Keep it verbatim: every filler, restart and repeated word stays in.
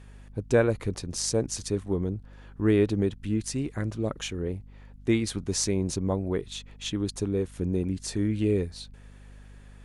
A delicate and sensitive woman, reared amid beauty and luxury, these were the scenes among which she was to live for nearly two years.